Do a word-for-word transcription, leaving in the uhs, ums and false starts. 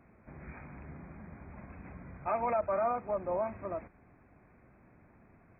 Hago la parada cuando avanzo la...